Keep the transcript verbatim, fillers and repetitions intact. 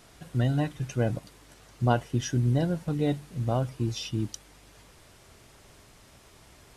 A man likes to travel, but he should never forget about his sheep.